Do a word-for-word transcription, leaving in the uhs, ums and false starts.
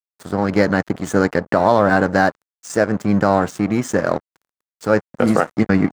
was only getting, I think he said, like a dollar out of that seventeen dollar C D sale. So I, he's, right. you know, you,